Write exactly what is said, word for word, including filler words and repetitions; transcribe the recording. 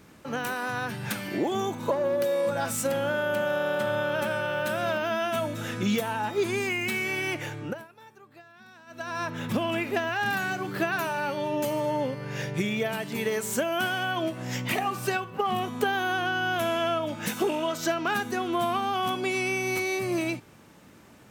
O coração. E aí, na madrugada, vou ligar o carro e a direção é o seu portão. Vou chamar teu nome.